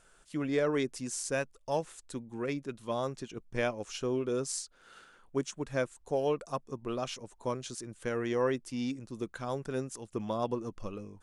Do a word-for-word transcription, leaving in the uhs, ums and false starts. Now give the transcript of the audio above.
peculiarity set off to great advantage a pair of shoulders, which would have called up a blush of conscious inferiority into the countenance of the marble Apollo.